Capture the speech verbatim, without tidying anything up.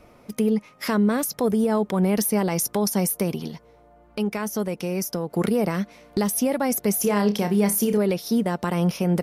jamás podía oponerse a la esposa estéril. En caso de que esto ocurriera, la sierva especial que había sido elegida para engendrar